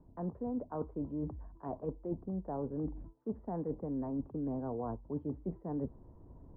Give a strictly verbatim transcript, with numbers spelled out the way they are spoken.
Unplanned outages are at thirteen thousand six hundred ninety megawatts, which is six hundred